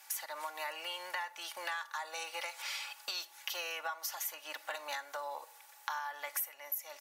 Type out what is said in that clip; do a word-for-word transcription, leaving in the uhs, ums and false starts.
ceremonia linda, digna, alegre y que vamos a seguir premiando a la excelencia del